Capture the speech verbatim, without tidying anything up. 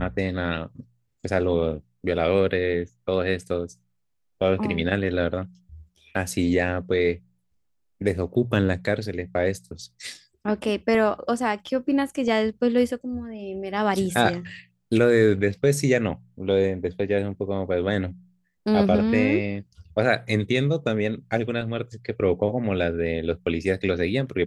maten a, pues, a los violadores, todos estos, todos los Oh, criminales, la verdad. Así ya pues desocupan las cárceles para estos. ok, pero, o sea, ¿qué opinas que ya después lo hizo como de mera Ah, avaricia? lo de después sí ya no, lo de después ya es un poco, pues bueno, Ujú. aparte, o sea, entiendo también algunas muertes que provocó como las de los policías que lo seguían, porque